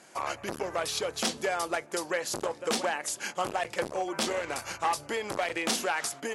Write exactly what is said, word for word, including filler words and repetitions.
before I shut you down like the rest of the wax. Unlike an old burner, I've been writing tracks, been